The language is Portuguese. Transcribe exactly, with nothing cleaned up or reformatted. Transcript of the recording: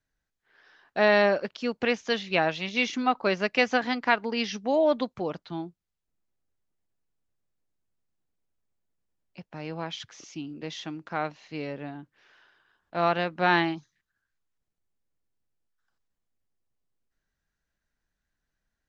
Ah, aqui o preço das viagens. Diz-me uma coisa, queres arrancar de Lisboa ou do Porto? Epá, eu acho que sim. Deixa-me cá ver. Ora bem,